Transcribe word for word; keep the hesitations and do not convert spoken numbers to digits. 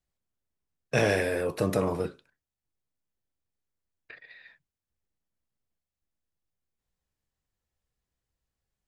Eh, ottantanove.